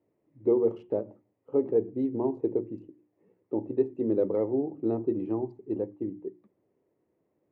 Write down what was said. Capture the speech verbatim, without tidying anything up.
D'Auerstadt regrette vivement cet officier, dont il estimait la bravoure, l'intelligence et l'activité.